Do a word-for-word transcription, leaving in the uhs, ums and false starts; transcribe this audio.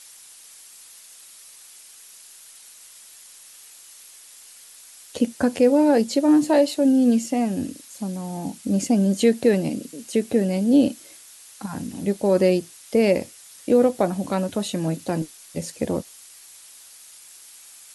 きっかけは、一番最初ににせん、その、にせんじゅうきゅうねん、じゅうきゅうねんに、あの、旅行で行って、ヨーロッパの他の都市も行ったんですけど、